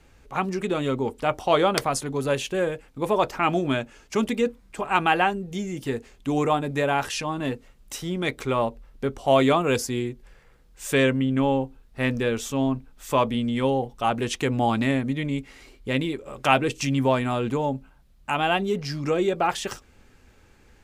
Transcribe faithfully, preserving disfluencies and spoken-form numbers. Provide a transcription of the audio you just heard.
همونجور که دانیال گفت در پایان فصل گذشته میگفت آقا تمومه، چون تو تو عملا دیدی که دوران درخشان تیم کلوب به پایان رسید. فرمینو، هندرسون، فابینیو، قبلش که مانه، میدونی یعنی قبلش جینی واینالدوم، عملا یه جورایی بخش